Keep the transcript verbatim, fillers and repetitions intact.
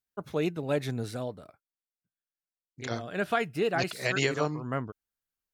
never played The Legend of Zelda. You okay. know, and if I did, like I certainly any of don't them? remember.